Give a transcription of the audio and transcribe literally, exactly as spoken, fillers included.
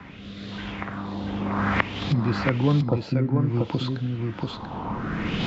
Бесогон, Бесогон, последний выпуск.